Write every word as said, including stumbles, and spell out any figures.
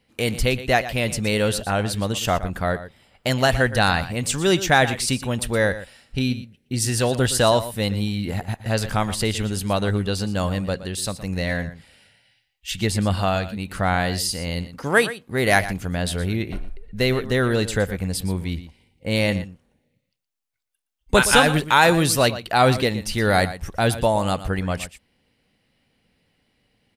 and take that canned tomatoes out of his mother's shopping cart and let her die. And it's a really tragic sequence where he he's his older self and he ha- has a conversation with his mother who doesn't know him, but there's something there. And she gives him a hug and he cries. And great, great acting from Ezra. He they were they were really terrific in this movie. And but some, I was I was like I was getting teary-eyed. I was balling up pretty much